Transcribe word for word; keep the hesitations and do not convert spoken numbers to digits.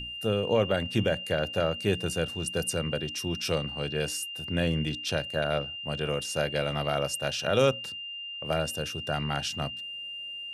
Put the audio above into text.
Orbán kibekkelte a kétezer-húsz decemberi csúcson, hogy ezt ne indítsák el Magyarország ellen a választás előtt, a választás után másnap